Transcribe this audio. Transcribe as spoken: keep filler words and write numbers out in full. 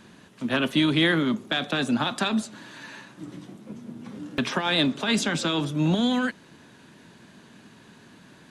We've had a few here who are baptized in hot tubs. To try and place ourselves more